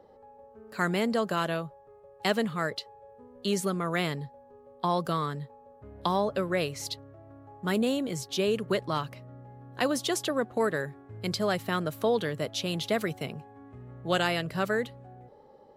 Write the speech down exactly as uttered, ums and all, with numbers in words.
Carmen Delgado, Evan Hart, Isla Moran, all gone, all erased. My name is Jade Whitlock. I was just a reporter until I found the folder that changed everything. What I uncovered?